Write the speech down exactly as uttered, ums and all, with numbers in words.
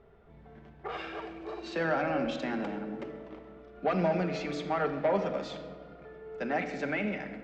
Sarah, I don't understand that animal. One moment he seems smarter than both of us. The next, he's a maniac.